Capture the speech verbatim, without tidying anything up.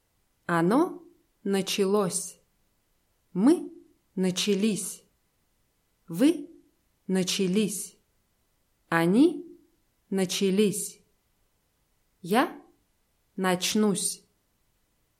Оно началось. Мы начались. Вы начались. Они начались. Я начнусь.